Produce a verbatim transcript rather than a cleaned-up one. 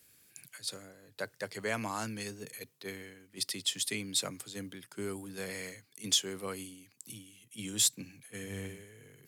Altså, der, der kan være meget med, at øh, hvis det er et system, som for eksempel kører ud af en server i, i, i Østen, øh,